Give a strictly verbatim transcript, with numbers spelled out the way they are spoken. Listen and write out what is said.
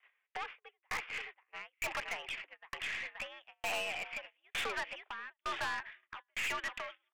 Isso é importante. Tem é, serviços adequados ao perfil de todos